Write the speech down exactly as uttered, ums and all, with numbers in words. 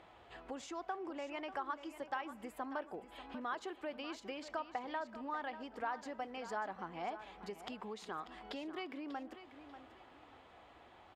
पुरुषोत्तम गुलेरिया ने कहा कि सत्ताईस दिसंबर को हिमाचल प्रदेश देश का पहला धुआं रहित राज्य बनने जा रहा है, जिसकी घोषणा केंद्रीय गृह मंत्री